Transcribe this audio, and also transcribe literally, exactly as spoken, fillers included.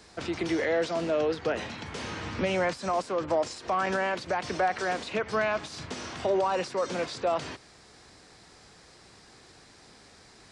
If you can do airs on those, but mini ramps can also involve spine ramps, back-to-back ramps, hip ramps, whole wide assortment of stuff.